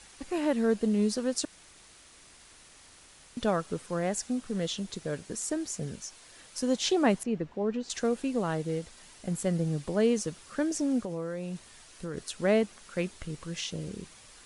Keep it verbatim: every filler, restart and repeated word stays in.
Rebecca had heard the news of its dark before asking permission to go to the Simpsons, so that she might see the gorgeous trophy lighted and sending a blaze of crimson glory through its red crepe paper shade.